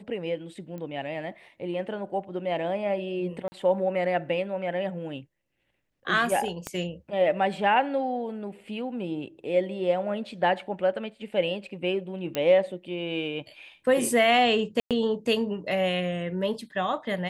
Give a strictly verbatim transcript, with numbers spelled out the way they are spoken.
primeiro, no segundo Homem-Aranha, né? Ele entra no corpo do Homem-Aranha e Sim. transforma o Homem-Aranha bem no Homem-Aranha ruim. Ah, Já, sim, sim. é, mas já no, no filme, ele é uma entidade completamente diferente, que veio do universo, que, Pois que... é, e tem, tem é, mente própria, né?